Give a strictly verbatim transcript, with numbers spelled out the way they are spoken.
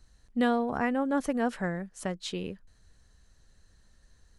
"No, I know nothing of her," said she.